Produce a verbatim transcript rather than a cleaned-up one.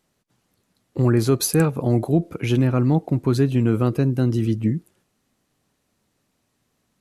On les observe en groupes généralement composés d'une vingtaine d'individus.